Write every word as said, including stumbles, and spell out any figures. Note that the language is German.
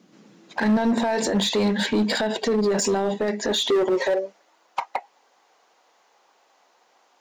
Andernfalls entstehen Fliehkräfte, die das Laufwerk zerstören können.